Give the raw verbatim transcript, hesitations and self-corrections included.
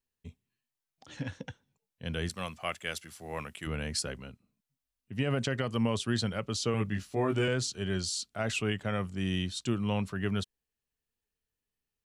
And uh, he's been on the podcast before on a Q and A segment. If you haven't checked out the most recent episode before this, it is actually kind of the student loan forgiveness